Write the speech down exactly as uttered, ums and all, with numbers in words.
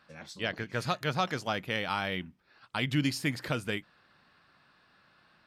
Absolutely. Yeah, because because Huck is like, hey, I I do these things because they